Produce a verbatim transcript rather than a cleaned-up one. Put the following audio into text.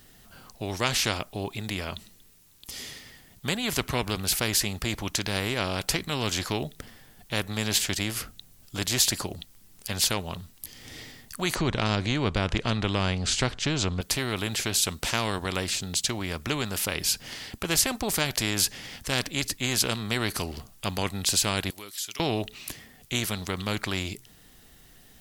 or Russia or India. Many of the problems facing people today are technological, administrative, logistical, and so on. We could argue about the underlying structures of material interests and power relations till we are blue in the face, but the simple fact is that it is a miracle a modern society works at all, even remotely.